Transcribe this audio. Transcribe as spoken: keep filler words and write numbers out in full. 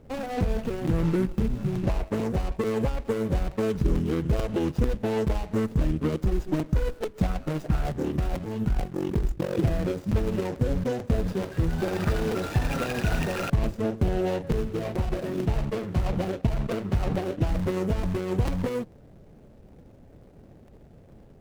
Number fifty, Whopper, Whopper, Whopper, Whopper, Junior, Double, Triple, Whopper, flavor taste with perfect toppers. Hybrid, hybrid, hybrid, it's the lettuce, mayo, pickle, ketchup, it's the latest. Also for a bigger Whopper, Whopper, Whopper, Whopper, Whopper, Whopper, Whopper, Whopper.